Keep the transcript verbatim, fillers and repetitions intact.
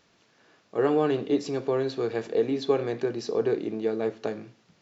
around one in eight Singaporeans will have at least one mental disorder in their lifetime